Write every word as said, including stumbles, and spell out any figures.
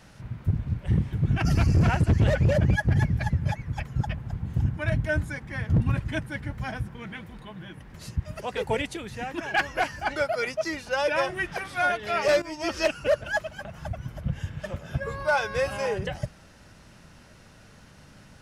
Murekanseke, murekanseke pasi ubone gukomeza. Okay, kora icyo ushaka. Ngo kora icyo ushaka. Cyangwa icyo ushaka. Yabigisha. Uko ameze.